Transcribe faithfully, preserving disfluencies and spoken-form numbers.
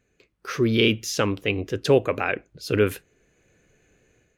create something to talk about, sort of